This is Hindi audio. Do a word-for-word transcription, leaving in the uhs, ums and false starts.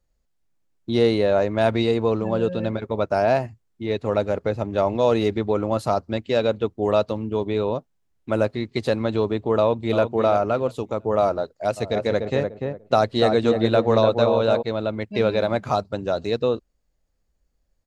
यही है भाई, मैं भी यही बोलूंगा जो तूने मेरे को बताया है। ये थोड़ा घर पे समझाऊंगा, और ये भी बोलूंगा साथ में कि अगर जो कूड़ा तुम जो भी हो, मतलब कि किचन में जो भी कूड़ा हो, गीला कूड़ा अलग और सूखा कूड़ा अलग ऐसे करके रखे, ताकि अगर जो गीला कूड़ा होता है वो जाके मतलब मिट्टी वगैरह में खाद बन जाती है, तो